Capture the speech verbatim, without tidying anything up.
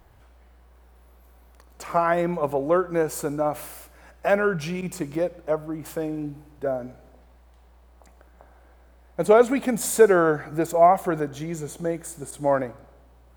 time of alertness, enough energy to get everything done. And so as we consider this offer that Jesus makes this morning,